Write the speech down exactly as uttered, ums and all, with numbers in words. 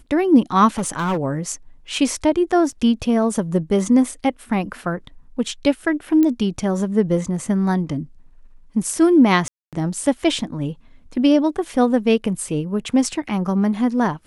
During the office hours, she studied those details of the business at Frankfurt which differed from the details of the business in London, and soon mastered them sufficiently to be able to fill the vacancy which Mister Engelman had left.